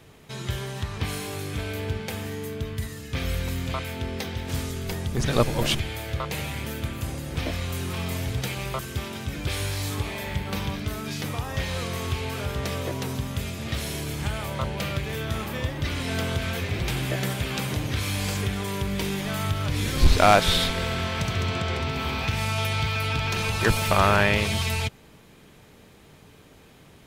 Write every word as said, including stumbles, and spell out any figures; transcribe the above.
Isn't it level? Oh shit. Us. You're fine.